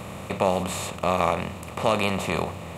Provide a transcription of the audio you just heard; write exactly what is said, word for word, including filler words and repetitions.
bulbs um, plug into.